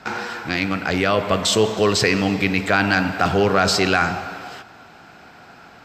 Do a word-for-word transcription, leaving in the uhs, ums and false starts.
nga ingon ayaw pagsukol sa imong ginikanan tahura sila.